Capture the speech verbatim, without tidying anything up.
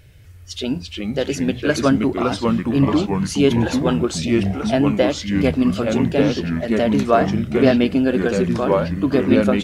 string string that is mid plus one to r into ch plus one good string, and that get min function can do, and that is why we are making a recursive call to get min function.